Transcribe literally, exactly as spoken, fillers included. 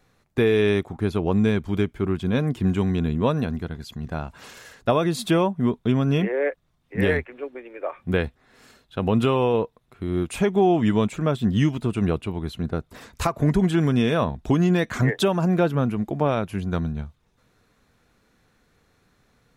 때 국회에서 원내 부대표를 지낸 김종민 의원 연결하겠습니다. 나와 계시죠, 의원님? 예, 예, 예. 김종민입니다. 네. 자, 먼저 그 최고위원 출마하신 이유부터 좀 여쭤보겠습니다. 다 공통 질문이에요. 본인의 강점 예. 한 가지만 좀 꼽아 주신다면요.